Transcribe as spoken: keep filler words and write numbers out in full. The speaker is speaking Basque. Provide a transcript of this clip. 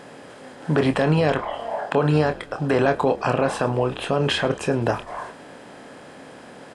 Britaniar poniak delako arraza multzoan sartzen da.